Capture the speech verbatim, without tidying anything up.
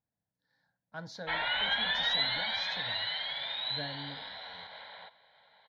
And so if you were to say yes to that, then